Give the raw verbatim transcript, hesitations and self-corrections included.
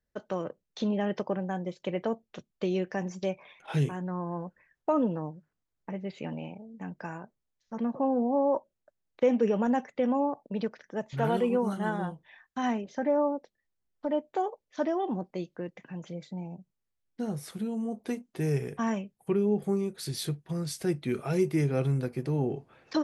ちょっと気になるところなんですけれど、とっていう感じで、あはい。の、本の、あれですよね。なんか、その本を全部読まなくても魅力が伝わるなるほど、ような、なるほど。はい、それを、それと、それを持っていくって感じですね。じゃあ、それを持っていって、はい。これを翻訳して出版したいというアイデアがあるんだけど、そ